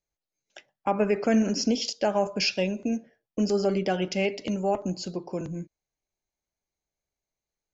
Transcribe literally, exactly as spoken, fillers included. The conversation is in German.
Aber wir können uns nicht darauf beschränken, unsere Solidarität in Worten zu bekunden.